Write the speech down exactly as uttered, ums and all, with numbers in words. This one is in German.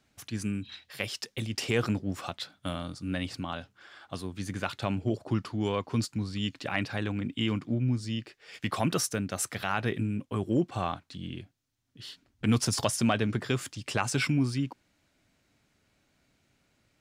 auf diesen recht elitären Ruf hat, äh, so nenne ich es mal. Also wie Sie gesagt haben, Hochkultur, Kunstmusik, die Einteilung in E- und U-Musik. Wie kommt es denn, dass gerade in Europa die, ich benutze jetzt trotzdem mal den Begriff, die klassische Musik